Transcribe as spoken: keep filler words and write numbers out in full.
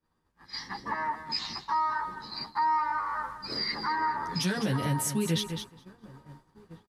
German and Swedish.